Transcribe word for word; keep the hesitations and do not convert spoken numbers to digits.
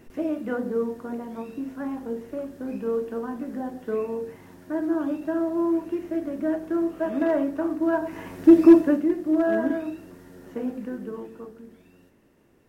Fais dodo quand la mon petit frère fait dodo, t'auras des gâteaux. Maman est en haut qui fait des gâteaux, papa est en bois qui coupe du bois. Fais dodo quand